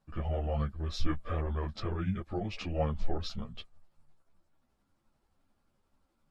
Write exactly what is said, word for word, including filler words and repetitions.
We can hold an aggressive paramilitary approach to law enforcement.